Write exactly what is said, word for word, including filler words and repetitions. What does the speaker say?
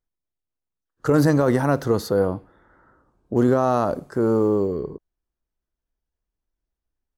그런 생각이 하나 들었어요. 우리가 그